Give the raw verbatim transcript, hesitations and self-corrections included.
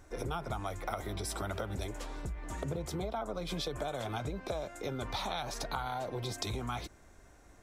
Not that I'm like out here just screwing up everything, but it's made our relationship better. And I think that in the past, I would just dig in my